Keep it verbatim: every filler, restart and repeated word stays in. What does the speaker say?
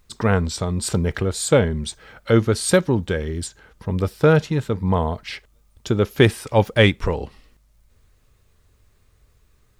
grandson Sir Nicholas Soames over several days from the thirtieth of March to the fifth of April.